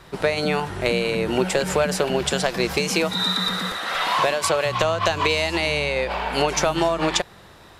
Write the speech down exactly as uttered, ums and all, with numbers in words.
Empeño, eh, mucho esfuerzo, mucho sacrificio, pero sobre todo también eh, mucho amor, mucha